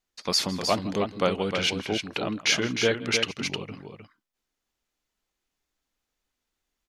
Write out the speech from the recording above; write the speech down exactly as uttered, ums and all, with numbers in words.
was vom Brandenburg-Bayreuthischen Vogtamt Schönberg bestritten wurde.